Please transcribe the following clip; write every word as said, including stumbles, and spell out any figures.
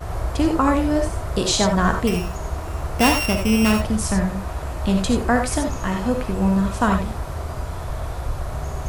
Too arduous it shall not be. That can be my concern, and too irksome I hope you will not find it.